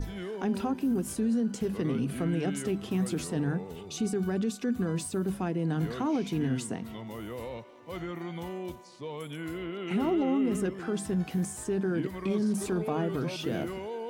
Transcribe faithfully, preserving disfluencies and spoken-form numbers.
I'm talking with Susan Tiffany from the Upstate Cancer Center. She's a registered nurse certified in oncology nursing. How long is a person considered in survivorship?